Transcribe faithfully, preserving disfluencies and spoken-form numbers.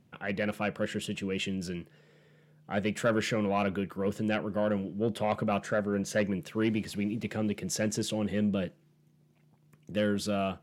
identify pressure situations, and I think Trevor's shown a lot of good growth in that regard, and we'll talk about Trevor in segment three because we need to come to consensus on him, but there's uh,